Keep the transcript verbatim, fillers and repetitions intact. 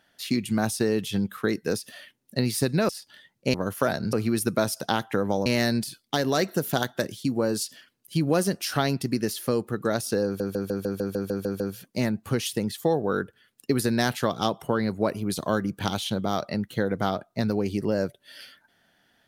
huge message and create this. And he said, no, and our friend. So he was the best actor of all of them. And I like the fact that he was, he wasn't trying to be this faux progressive and push things forward. It was a natural outpouring of what he was already passionate about and cared about and the way he lived.